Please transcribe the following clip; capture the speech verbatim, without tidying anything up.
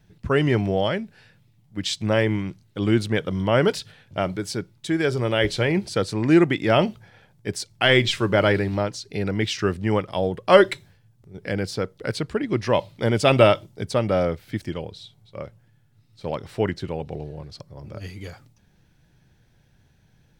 premium wine, which name eludes me at the moment. Um, it's a two thousand eighteen, so it's a little bit young. It's aged for about eighteen months in a mixture of new and old oak, and it's a it's a pretty good drop. And it's under it's under fifty dollars, so so like a forty-two dollar bottle of wine or something like that. There you go.